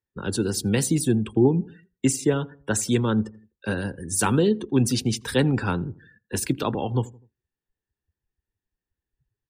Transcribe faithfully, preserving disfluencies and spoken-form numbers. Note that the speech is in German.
Also das Messi-Syndrom ist ja, dass jemand äh, sammelt und sich nicht trennen kann. Es gibt aber auch noch